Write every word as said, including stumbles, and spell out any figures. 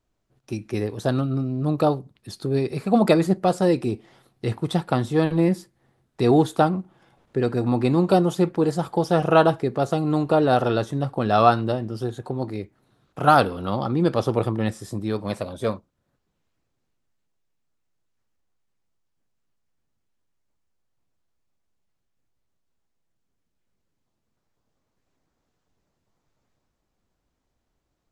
que, que, o sea, no- no- nunca estuve, es que como que a veces pasa de que escuchas canciones, te gustan, pero que como que nunca, no sé, por esas cosas raras que pasan, nunca las relacionas con la banda, entonces es como que raro, ¿no? A mí me pasó, por ejemplo, en ese sentido con esa canción.